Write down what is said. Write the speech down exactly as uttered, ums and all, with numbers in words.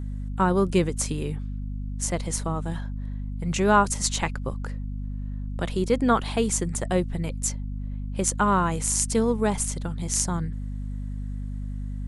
"I will give it to you," said his father, and drew out his checkbook. But he did not hasten to open it. His eyes still rested on his son.